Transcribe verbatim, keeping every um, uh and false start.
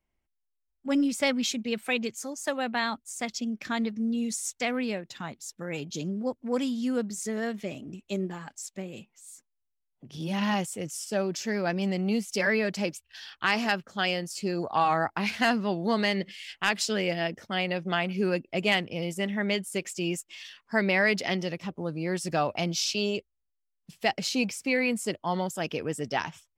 when you say we should be afraid, it's also about setting kind of new stereotypes for aging. What what are you observing in that space? Yes, it's so true. I mean, the new stereotypes, I have clients who are, I have a woman, actually a client of mine who, again, is in her mid sixties. Her marriage ended a couple of years ago, and she, she experienced it almost like it was a death.